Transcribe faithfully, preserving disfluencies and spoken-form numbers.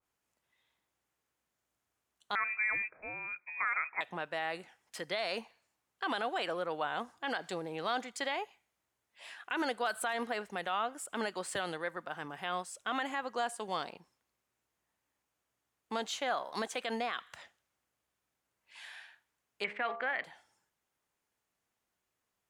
I packed my bag today. I'm gonna wait a little while. I'm not doing any laundry today. I'm gonna go outside and play with my dogs. I'm gonna go sit on the river behind my house. I'm gonna have a glass of wine. I'm gonna chill. I'm gonna take a nap. It felt good.